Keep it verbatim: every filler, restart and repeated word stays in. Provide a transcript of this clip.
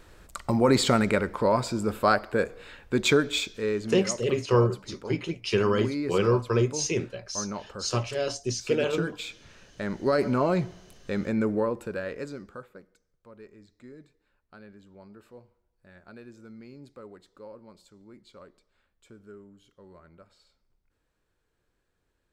And what he's trying to get across is the fact that the church is text editor to quickly generate boilerplate syntax, such as the skeleton. So the church, um, right now, um, in the world today, isn't perfect, but it is good and it is wonderful, uh, and it is the means by which God wants to reach out to those around us.